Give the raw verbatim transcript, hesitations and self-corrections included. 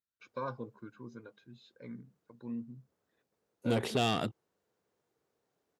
Sprache und Kultur sind natürlich eng verbunden. Na Ähm klar.